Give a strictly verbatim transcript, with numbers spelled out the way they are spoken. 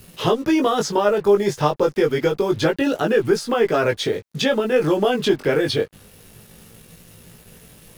હમ્પીમાં સ્મારકોની સ્થાપત્ય વિગતો જટિલ અને વિસ્મયકારક છે, જે મને રોમાંચિત કરે છે.